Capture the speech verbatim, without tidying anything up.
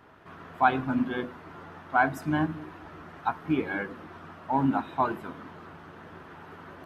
Five hundred tribesmen appeared on the horizon.